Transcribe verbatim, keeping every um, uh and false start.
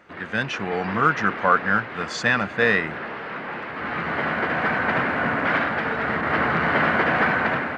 eventual merger partner, the Santa Fe.